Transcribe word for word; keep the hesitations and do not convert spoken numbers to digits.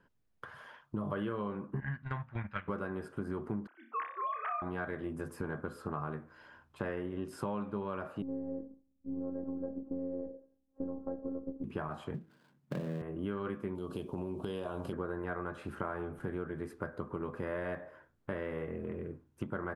No, io non punto al guadagno esclusivo, punto alla mia realizzazione personale. Cioè, il soldo alla fine non è nulla di che se non fai quello che ti piace. Eh, io ritengo che comunque anche guadagnare una cifra inferiore rispetto a quello che è, eh, ti permette